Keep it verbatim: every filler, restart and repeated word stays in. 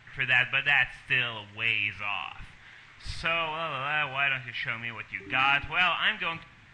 for that, but that's still a ways off. So, uh, why don't you show me what you got? Well, I'm going to